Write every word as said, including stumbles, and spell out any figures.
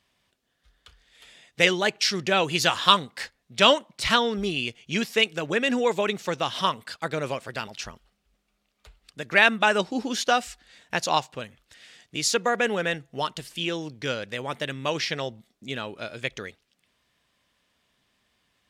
They like Trudeau. He's a hunk. Don't tell me you think the women who are voting for the hunk are going to vote for Donald Trump. The grab by the hoo-hoo stuff, that's off-putting. These suburban women want to feel good. They want that emotional, you know, uh, victory.